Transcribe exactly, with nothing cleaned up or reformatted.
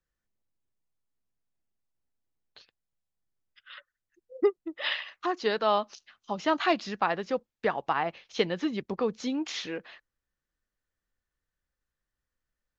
他觉得好像太直白的就表白，显得自己不够矜持，